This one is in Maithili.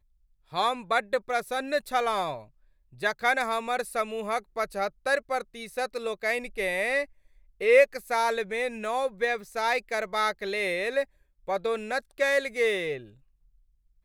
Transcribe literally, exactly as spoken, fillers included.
हम बड्ड प्रसन्न छलहुँ जखन हमर समूहक पचहत्तरि प्रतिशत लोकनिकेँ एक सालमे नव व्यवसाय करबाक लेल पदोन्नत कयल गेल।